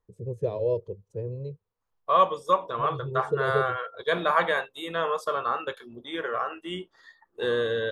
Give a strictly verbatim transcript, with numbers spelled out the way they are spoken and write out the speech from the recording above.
يشوفوا في عواقب، فاهمني؟ اه بالظبط يا معلم، ده احنا بصورة كده. اقل حاجه عندنا مثلا، عندك المدير عندي، آه